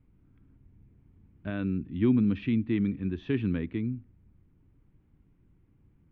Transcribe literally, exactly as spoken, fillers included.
and human-machine teaming in decision-making,